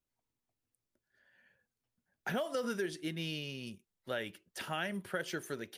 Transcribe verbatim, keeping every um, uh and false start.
I don't know that there's any like time pressure for the